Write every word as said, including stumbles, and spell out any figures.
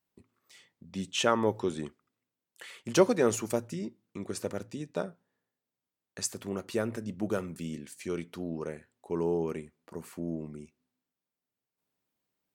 Diciamo così. Il gioco di Ansu Fati in questa partita è stato una pianta di bougainville, fioriture, colori, profumi.